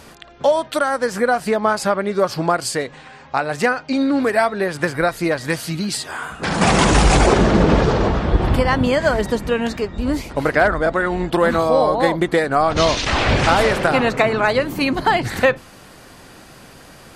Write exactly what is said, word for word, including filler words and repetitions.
Otra desgracia más ha venido a sumarse a las ya innumerables desgracias de Cirisa. Que da miedo estos truenos que... Hombre, claro, no voy a poner un trueno Ojo. que invite... No, no. Ahí está. Que nos cae el rayo encima. Este...